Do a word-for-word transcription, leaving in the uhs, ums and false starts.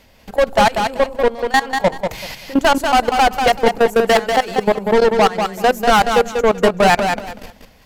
Кота Ігор Кононенко. Тим часом адвокат п'ятого президента Ігор Голованін зазначив, що ДБР